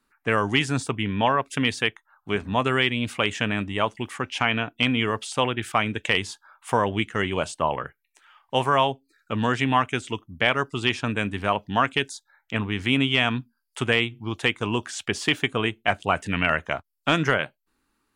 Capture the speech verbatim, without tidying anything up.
There are reasons to be more optimistic, with moderating inflation and the outlook for China and Europe solidifying the case for a weaker U S dollar. Overall, emerging markets look better positioned than developed markets, and within E M, today we'll take a look specifically at Latin America. Andre.